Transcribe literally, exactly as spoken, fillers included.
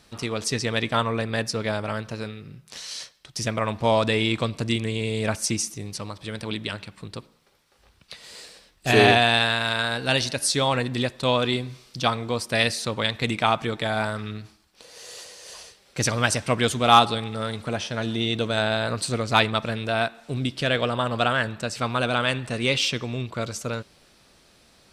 qualsiasi americano là in mezzo che veramente sem- tutti sembrano un po' dei contadini razzisti, insomma, specialmente quelli bianchi, appunto. Sì. Eh, la recitazione degli attori, Django stesso, poi anche DiCaprio che, che secondo me si è proprio superato in, in quella scena lì dove, non so se lo sai, ma prende un bicchiere con la mano veramente, si fa male veramente, riesce comunque a restare...